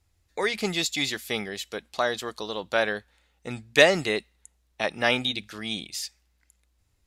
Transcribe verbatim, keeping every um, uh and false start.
Or you can just use your fingers, but pliers work a little better, and bend it at ninety degrees.